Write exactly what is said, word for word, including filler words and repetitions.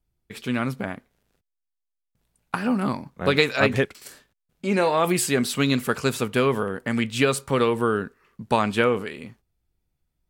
string on his back. I don't know. I'm, like I, I hit. You know, obviously I'm swinging for Cliffs of Dover, and we just put over Bon Jovi.